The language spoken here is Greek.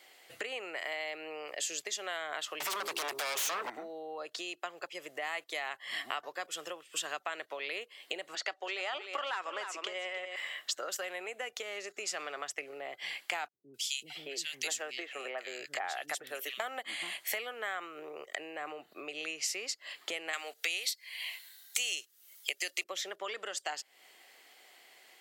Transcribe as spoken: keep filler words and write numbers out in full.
Πριν ε, σου ζητήσω να ασχοληθείς με το κινητό σου, mm-hmm. που εκεί υπάρχουν κάποια βιντεάκια mm-hmm. από κάποιους ανθρώπους που σε αγαπάνε πολύ. Είναι βασικά πολλοί άλλοι. Προλάβαμε έτσι και, και στο, στο ενενήντα και ζητήσαμε να μας στείλουν κάποιοι να σε ρωτήσουν, δηλαδή κάποιοι σε ρωτήσουν. Θέλω να, να μου μιλήσεις και να μου πεις τι, γιατί ο τύπος είναι πολύ μπροστά.